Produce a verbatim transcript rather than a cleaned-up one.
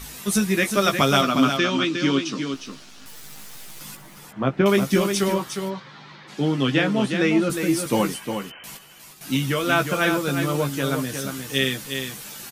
Entonces directo a la palabra, Mateo veintiocho. Mateo veintiocho, uno. Ya hemos leído esta historia. Y yo la traigo de nuevo aquí a la mesa. Eh,